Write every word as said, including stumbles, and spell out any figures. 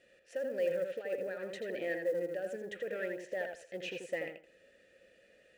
Suddenly her flight wound to an end in a dozen twittering steps, and she sank.